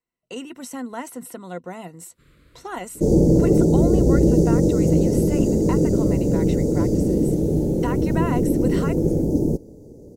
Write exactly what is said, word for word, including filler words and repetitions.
eighty percent less than similar brands. Plus, Quince only works with factories that use safe, ethical manufacturing practices. Pack your bags with high...